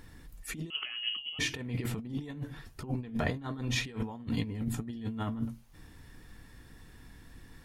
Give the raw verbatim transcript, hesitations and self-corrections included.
Viele stämmige Familien trugen den Beinamen Shirvan in ihrem Familiennamen.